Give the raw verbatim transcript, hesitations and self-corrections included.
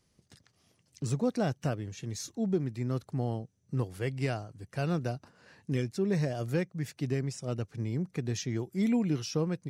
זוגות להט"בים שנישאו במדינות כמו נורווגיה וקנדה נאלצו להיאבק בפקידי משרד הפנים כדי שיועילו לרשום את